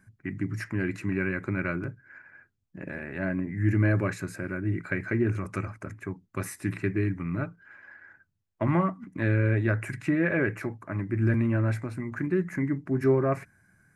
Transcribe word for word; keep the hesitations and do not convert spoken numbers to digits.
Bir, bir buçuk milyar, iki milyara yakın herhalde. Ee, yani yürümeye başlasa herhalde yıka yıka gelir o taraftan. Çok basit ülke değil bunlar. Ama e, ya Türkiye'ye evet çok hani birilerinin yanaşması mümkün değil. Çünkü bu coğrafya